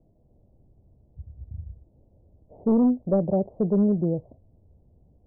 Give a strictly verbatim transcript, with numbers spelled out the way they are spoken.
Фильм «Добраться до небес».